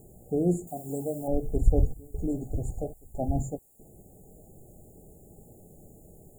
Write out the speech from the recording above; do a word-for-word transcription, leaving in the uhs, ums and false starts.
Hayes and Lever made research greatly with respect to commercial